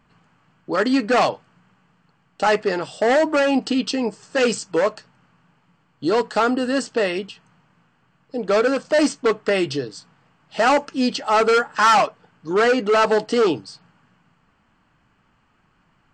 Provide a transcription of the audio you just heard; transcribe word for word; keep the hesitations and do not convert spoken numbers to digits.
Where do you go? Type in Whole Brain Teaching Facebook. You'll come to this page and go to the Facebook pages. Help each other out. Grade level teams.